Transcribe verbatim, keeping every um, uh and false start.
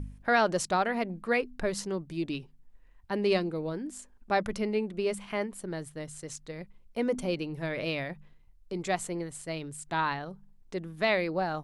Her eldest daughter had great personal beauty, and the younger ones, by pretending to be as handsome as their sister, imitating her air, in dressing in the same style, did very well.